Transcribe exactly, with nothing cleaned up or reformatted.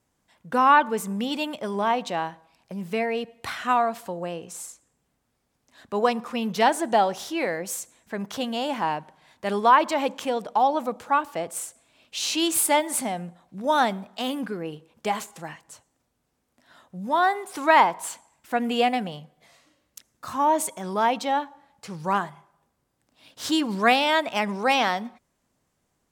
God was meeting Elijah in very powerful ways. But when Queen Jezebel hears from King Ahab that Elijah had killed all of her prophets, she sends him one angry death threat. One threat from the enemy caused Elijah to run. He ran and ran